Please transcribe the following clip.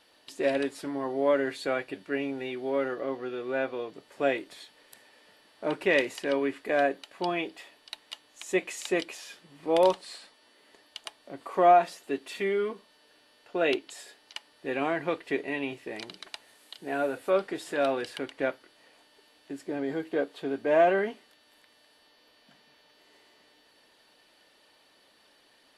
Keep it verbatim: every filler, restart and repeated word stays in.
Just added some more water so I could bring the water over the level of the plates. Okay, so we've got zero point six six volts across the two plates that aren't hooked to anything. Now the focus cell is hooked up, it's going to be hooked up to the battery.